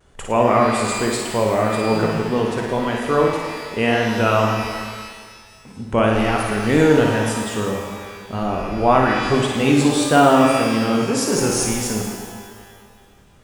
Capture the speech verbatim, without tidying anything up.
twelve hours, the space of twelve hours, I woke up with a little tickle in my throat, and um, by the afternoon I had some sort of uh, watery post-nasal stuff, and you know, this is a season